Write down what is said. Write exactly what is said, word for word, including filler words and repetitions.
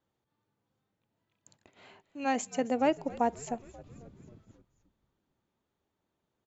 настя давай купаться